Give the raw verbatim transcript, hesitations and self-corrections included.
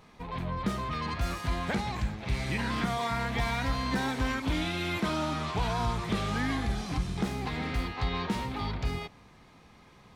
You know I got him, got that mean old walking blues.